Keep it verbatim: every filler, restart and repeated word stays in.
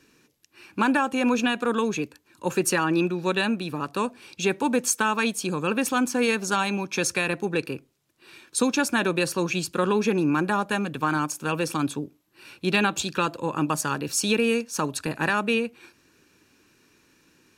Mandát je možné prodloužit. Oficiálním důvodem bývá to, že pobyt stávajícího velvyslance je v zájmu České republiky. V současné době slouží s prodlouženým mandátem dvanáct velvyslanců. Jde například o ambasády v Sýrii, Saudské Arábii,